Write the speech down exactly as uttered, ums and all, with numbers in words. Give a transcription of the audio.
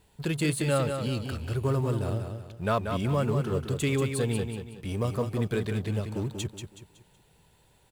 మంత్రి చేసిన ఈ గందరగోళం వల్ల నా బీమాను రద్దు చేయవచ్చని బీమా కంపెనీ ప్రతినిధి నాకు చెప్పారు.